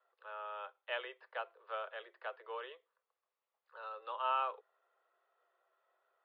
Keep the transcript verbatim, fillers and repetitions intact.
uh, elite kat- v elite kategórii. Uh, no a